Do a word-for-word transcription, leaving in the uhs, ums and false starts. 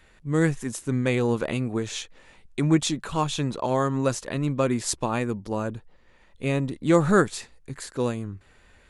Mirth is the mail of anguish, in which it cautions arm lest anybody spy the blood, and "You're hurt!" exclaim.